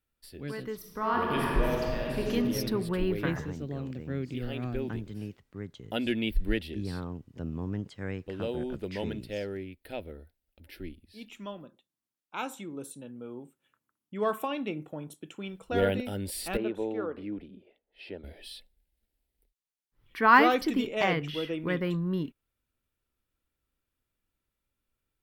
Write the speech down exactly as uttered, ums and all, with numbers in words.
Where this broadcast begins to waver along the road you're on, underneath bridges, underneath bridges, beyond the momentary below cover of the trees. momentary cover of trees. Each moment, as you listen and move, you are finding points between clarity where an unstable and obscurity. Beauty shimmers. Drive, Drive to, to the, the edge where they meet. Where they meet.